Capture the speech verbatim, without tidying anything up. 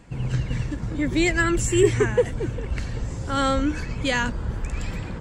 Your Vietnam Sea hat. um, yeah.